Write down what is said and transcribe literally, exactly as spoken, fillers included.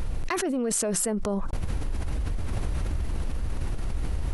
Everything was so simple.